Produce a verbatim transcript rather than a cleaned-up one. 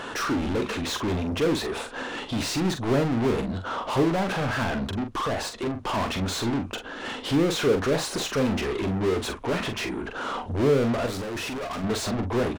Tree lately screening Joseph, he sees Gwen Wynne hold out her hand to be pressed in parting salute, hears her address the stranger in words of gratitude, warm as though she were under some grape,